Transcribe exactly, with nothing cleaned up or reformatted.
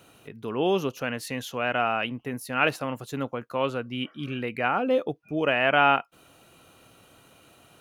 doloso, cioè nel senso era intenzionale, stavano facendo qualcosa di illegale, oppure era